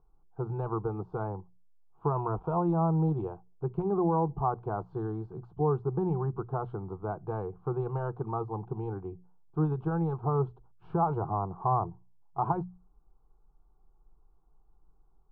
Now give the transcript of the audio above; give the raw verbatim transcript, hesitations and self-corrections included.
has never been the same. From Rafaelion Media, the King of the World podcast series explores the many repercussions of that day for the American Muslim community through the journey of host Shah Jahan Khan, a high